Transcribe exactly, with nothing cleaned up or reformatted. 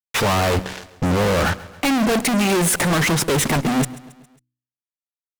fly more. And what do these commercial space companies